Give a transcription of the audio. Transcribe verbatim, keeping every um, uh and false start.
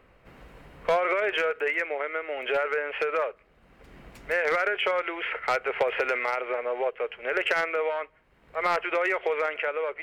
کارگاه جاده‌ای مهم منجر به انسداد. محور چالوس، حد فاصل مرزناوا تا تونل کندوان و محدوده‌های خوزنکلا و